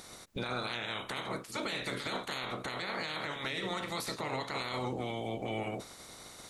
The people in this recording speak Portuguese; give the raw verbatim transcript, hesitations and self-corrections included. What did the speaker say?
Não, não, é, o cabo, tudo bem, tudo bem, é o cabo. O cabo é, é, é o meio onde você coloca lá o, o, o,